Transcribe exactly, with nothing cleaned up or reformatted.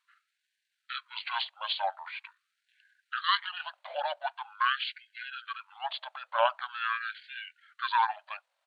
It was just misunderstood. And I can even put up with the nice meaning that he wants to be back in the N E C, because I don't think